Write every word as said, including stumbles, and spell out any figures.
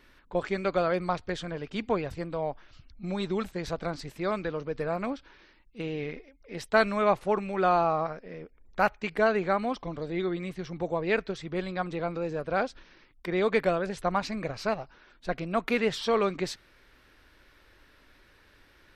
cogiendo cada vez más peso en el equipo y haciendo muy dulce esa transición de los veteranos. Eh, esta nueva fórmula eh, táctica, digamos, con Rodrigo y Vinicius un poco abiertos y Bellingham llegando desde atrás, creo que cada vez está más engrasada. O sea, que no quede solo en que